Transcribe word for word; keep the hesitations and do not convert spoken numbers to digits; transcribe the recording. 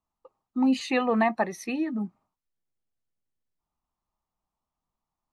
Um estilo, né, parecido?